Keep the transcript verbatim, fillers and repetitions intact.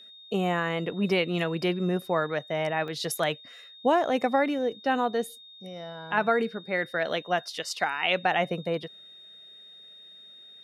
And we did, you know, we did move forward with it. I was just like, what? Like, I've already like, done all this. Yeah. I've already prepared for it. Like, let's just try. But I think they just